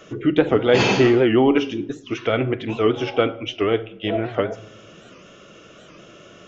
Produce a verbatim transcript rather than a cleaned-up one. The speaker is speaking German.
Computer vergleicht periodisch den Ist-Zustand mit dem Soll-Zustand und steuert ggf.